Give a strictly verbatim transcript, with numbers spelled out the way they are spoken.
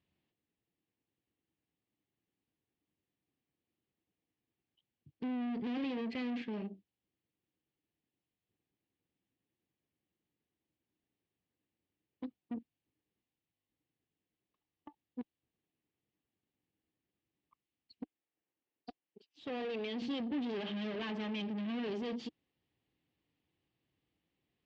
嗯，哪里的站水？所里面是不止还有辣椒面，可能还有一些其